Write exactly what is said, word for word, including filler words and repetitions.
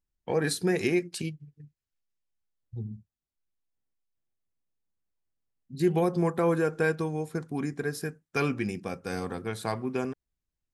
और इसमें एक चीज। हम्म। जी बहुत मोटा हो जाता है तो वो फिर पूरी तरह से तल भी नहीं पाता है, और अगर साबूदाना